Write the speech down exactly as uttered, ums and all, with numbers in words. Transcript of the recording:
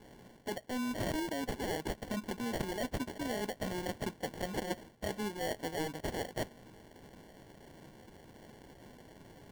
But an electric field and electric